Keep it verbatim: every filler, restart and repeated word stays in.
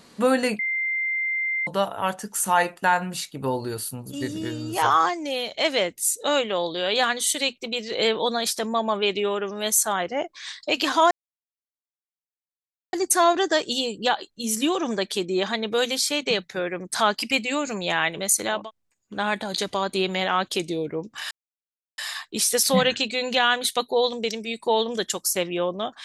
Böyle o da artık sahiplenmiş gibi oluyorsunuz birbirinize. Yani evet öyle oluyor. Yani sürekli bir e, ona işte mama veriyorum vesaire. Peki hali tavrı da iyi. Ya izliyorum da kediyi. Hani böyle şey de yapıyorum. Takip ediyorum yani. Mesela bak, nerede acaba diye merak ediyorum. İşte sonraki gün gelmiş. Bak oğlum benim büyük oğlum da çok seviyor onu.